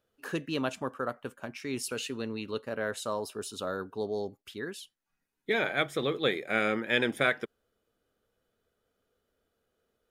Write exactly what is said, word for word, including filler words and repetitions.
could be a much more productive country, especially when we look at ourselves versus our global peers? Yeah, absolutely. Um, and in fact, the